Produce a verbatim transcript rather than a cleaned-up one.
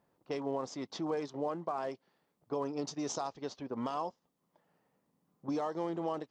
Okay, we want to see it two ways. One, by going into the esophagus through the mouth. We are going to want to